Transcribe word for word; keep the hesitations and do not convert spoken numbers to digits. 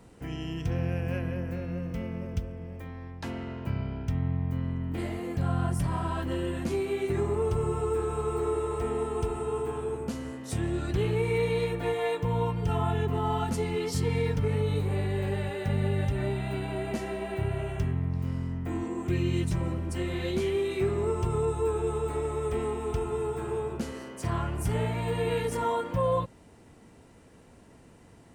내가 사는 이유 주님의 몸 넓어지시 위해 우리 존재 이유 장세전 목